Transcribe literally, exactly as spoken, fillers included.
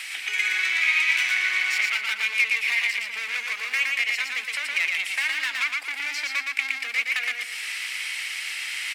Sepan también que Níjar es un pueblo con una interesante historia, quizás la más curiosa y más pintoresca de